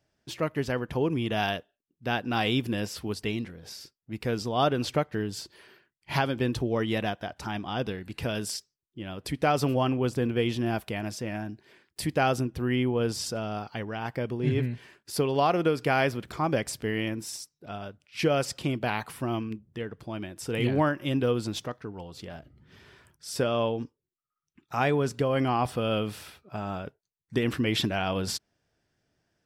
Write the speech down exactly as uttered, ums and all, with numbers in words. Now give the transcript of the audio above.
instructors ever told me that that naiveness was dangerous, because a lot of instructors haven't been to war yet at that time either, because, you know, two thousand one was the invasion in Afghanistan. two thousand three was uh, Iraq, I believe. Mm-hmm. So a lot of those guys with combat experience uh, just came back from their deployment. So they yeah. weren't in those instructor roles yet. So I was going off of uh, the information that I was